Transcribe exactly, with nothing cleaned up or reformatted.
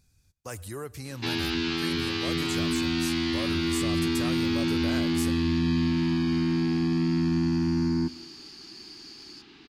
Like European linen, premium luggage options, buttery soft Italian leather bags, and